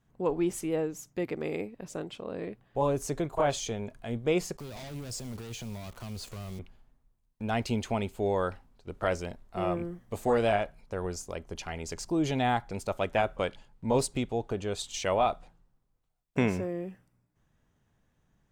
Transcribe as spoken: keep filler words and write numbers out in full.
what we see as bigamy, essentially? Well, it's a good question. I mean, basically, all U S immigration law comes from nineteen twenty-four to the present. Um, mm. Before that, there was like the Chinese Exclusion Act and stuff like that, but most people could just show up. Hmm. I see.